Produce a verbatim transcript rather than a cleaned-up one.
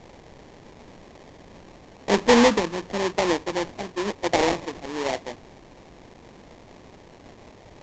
ezin dut erretxaretan ezer eskatu eta lantzen ari date.